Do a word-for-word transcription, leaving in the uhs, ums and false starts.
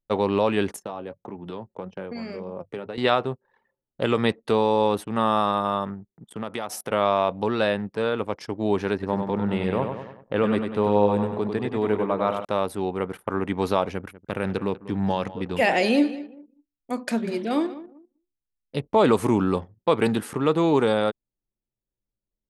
Con l'olio e il sale a crudo, quan cioè Mh. quando appena tagliato, e lo metto su una mhmm, su una piastra bollente, lo faccio cuocere, si fa un po' nero e lo metto in un contenitore con la carta sopra per farlo riposare, cioè per per renderlo più morbido. Okay, ho capito. E poi lo frullo. Poi prendo il frullatore